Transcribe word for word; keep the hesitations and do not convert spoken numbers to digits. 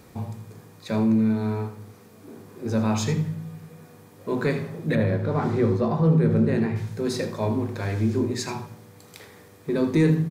trong uh, JavaScript. Ok, để các bạn hiểu rõ hơn về vấn đề này, tôi sẽ có một cái ví dụ như sau. Thì đầu tiên